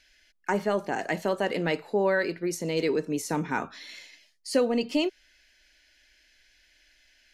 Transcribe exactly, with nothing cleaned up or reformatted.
I felt that. I felt that in my core. It resonated with me somehow. So when it came